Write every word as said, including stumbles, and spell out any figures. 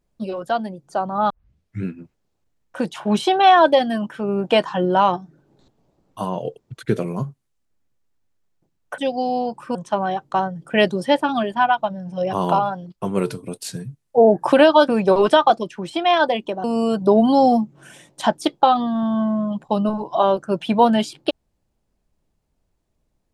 여자는 있잖아. 음. 그 조심해야 되는 그게 달라. 아, 어, 어떻게 달라? 그리고 그 있잖아. 약간 그래도 세상을 살아가면서 아, 약간 아무래도 그렇지. 어 그래가지고 그 여자가 더 조심해야 될 게 많. 그 너무 자취방 번호 아 그 비번을 쉽게